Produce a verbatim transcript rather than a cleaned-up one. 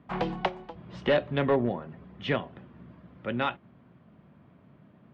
Step number one, jump, but not